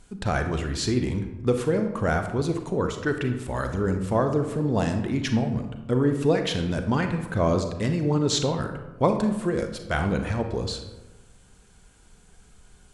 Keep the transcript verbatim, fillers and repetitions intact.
The tide was receding. The frail craft was of course drifting farther and farther from land each moment, a reflection that might have caused anyone to start, while to Fritz, bound and helpless,